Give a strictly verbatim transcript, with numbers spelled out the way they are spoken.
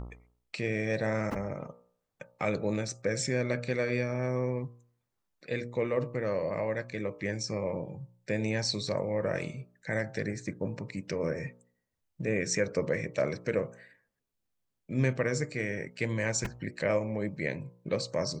que era alguna especie a la que le había dado el color, pero ahora que lo pienso, tenía su sabor ahí característico un poquito de, de ciertos vegetales, pero me parece que, que me has explicado muy bien los pasos.